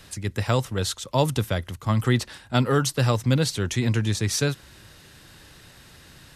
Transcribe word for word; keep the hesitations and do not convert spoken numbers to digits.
investigate the health risks of defective concrete and urged the Health Minister to introduce a system